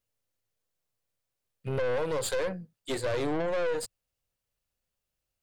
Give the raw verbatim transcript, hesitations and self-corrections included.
No, no sé. Quizá hay una vez.